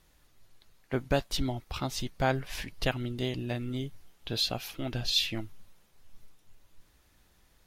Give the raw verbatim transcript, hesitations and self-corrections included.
Le bâtiment principal fut terminé l'année de sa fondation.